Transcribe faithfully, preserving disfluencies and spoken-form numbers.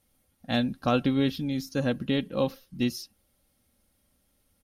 And cultivation is the habitat of this.